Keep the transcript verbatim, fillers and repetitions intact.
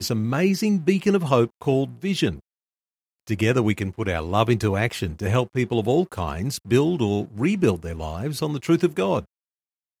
this amazing beacon of hope called Vision. Together we can put our love into action to help people of all kinds build or rebuild their lives on the truth of God.